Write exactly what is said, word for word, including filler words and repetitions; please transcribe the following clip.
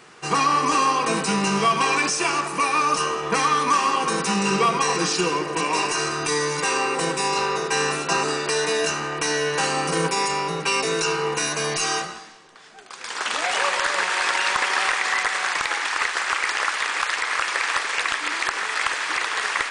Come on and do the morning shuffle. Come on and do the morning shuffle.